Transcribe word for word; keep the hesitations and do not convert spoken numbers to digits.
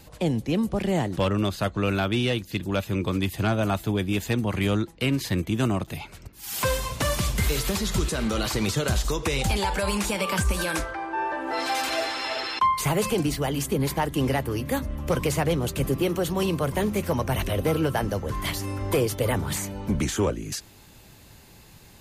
en tiempo real. Por un obstáculo en la vía y circulación condicionada en la C V diez en Borriol en sentido norte. Estás escuchando las emisoras COPE en la provincia de Castellón. ¿Sabes que en Visualis tienes parking gratuito? Porque sabemos que tu tiempo es muy importante como para perderlo dando vueltas. Te esperamos. Visualis.